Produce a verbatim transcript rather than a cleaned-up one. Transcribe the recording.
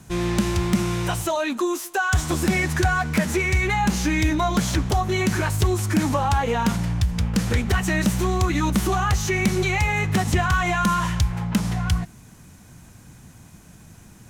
Та соль густа, що зрідка каділя вжимало, що повні красу скрывая. Предательствуют слаще негодяя.